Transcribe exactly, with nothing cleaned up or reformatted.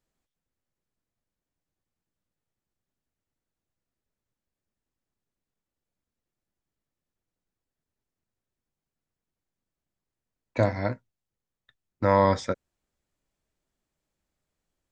Tá. Nossa.